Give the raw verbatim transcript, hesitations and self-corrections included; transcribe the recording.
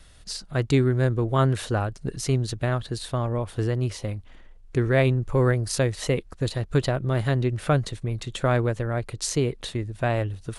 I do remember one flood that seems about as far off as anything, the rain pouring so thick that I put out my hand in front of me to try whether I could see it through the veil of the